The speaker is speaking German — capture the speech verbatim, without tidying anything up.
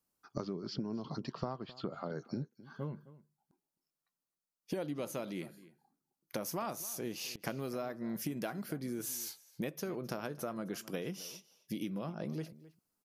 Also ist nur noch antiquarisch zu erhalten. Oh. Ja, lieber Sally, das war's. Ich kann nur sagen, vielen Dank für dieses nette, unterhaltsame Gespräch. Wie immer eigentlich.